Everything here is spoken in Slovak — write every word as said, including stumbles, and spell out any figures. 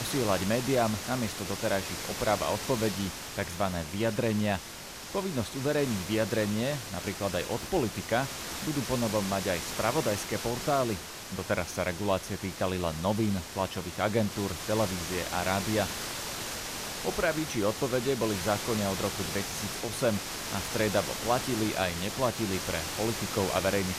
posielať médiám namiesto doterajších opráv a odpovedí tzv. Vyjadrenia. Povinnosť uverejniť vyjadrenie, napríklad aj od politika, budú ponovom mať aj spravodajské portály. Doteraz sa regulácie týkali len novín, tlačových agentúr, televízie a rádia. Opravy či odpovede boli v zákone od roku dvetisícosem a striedavo platili aj neplatili pre politikov a verejných